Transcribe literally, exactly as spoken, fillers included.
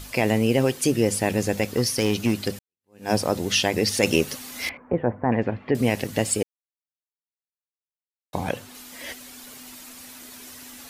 ellenére, hogy civil szervezetek össze is gyűjtötték volna az adósság összegét. És aztán ez a több nyelvet beszél hal.